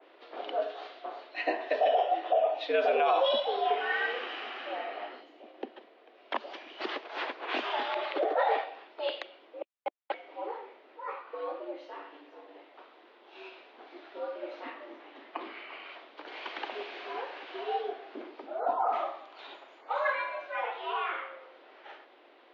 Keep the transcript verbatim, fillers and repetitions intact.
She doesn't know.